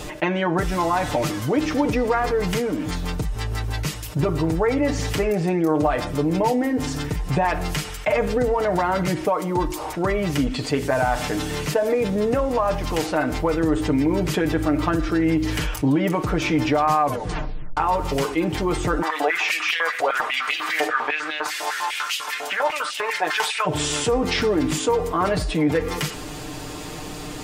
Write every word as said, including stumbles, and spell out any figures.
and the original iPhone. Which would you rather use? The greatest things in your life, the moments that everyone around you thought you were crazy to take that action, that made no logical sense, whether it was to move to a different country, leave a cushy job, out or into a certain relationship, whether it be intimate or business. You know those things that just felt so true and so honest to you that